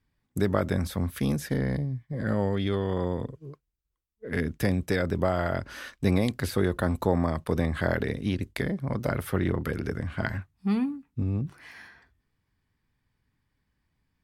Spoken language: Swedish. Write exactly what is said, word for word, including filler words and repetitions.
Det var den som finns. Och jag tänkte att det var den enklaste så jag kan komma på den här yrket. Och därför jag valde den här. Mm. Mm.